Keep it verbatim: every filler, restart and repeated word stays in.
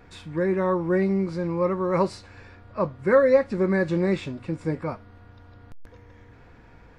radar rings, and whatever else a very active imagination can think up.